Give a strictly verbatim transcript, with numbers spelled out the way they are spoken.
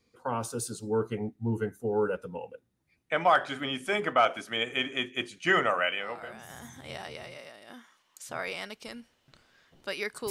process is working moving forward at the moment. And Mark, just when you think about this, I mean, it, it, it's June already. Okay. Uh, yeah, yeah, yeah, yeah, yeah. Sorry, Anakin, but you're cool.